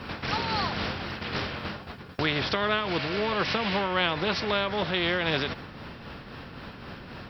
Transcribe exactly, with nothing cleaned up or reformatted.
We start out with water somewhere around this level here, and as it